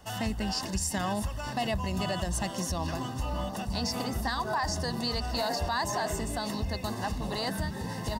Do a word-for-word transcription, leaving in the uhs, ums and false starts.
Feita a inscrição para aprender a dançar kizomba. A inscrição basta vir aqui ao espaço, à Associação de Luta contra a Pobreza.